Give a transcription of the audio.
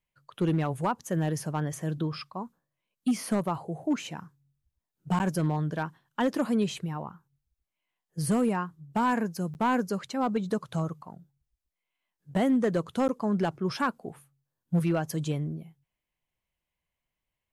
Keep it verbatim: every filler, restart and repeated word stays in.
który miał w łapce narysowane serduszko, i sowa Chuchusia, bardzo mądra, ale trochę nieśmiała. Zoja bardzo, bardzo chciała być doktorką. Będę doktorką dla pluszaków, mówiła codziennie.